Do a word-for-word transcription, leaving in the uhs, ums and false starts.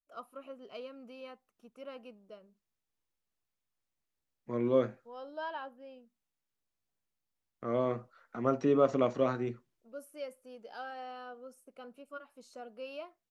افراح الايام ديت كتيرة جدا. والله. والله العظيم. اه، عملت ايه بقى في الافراح دي؟ بص يا سيدي، آه بص كان في فرح في الشرقية.